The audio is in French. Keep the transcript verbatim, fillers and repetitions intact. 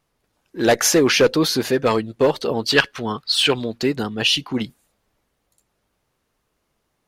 L'accès au château se fait par une porte en tiers-point surmontée d'un mâchicoulis.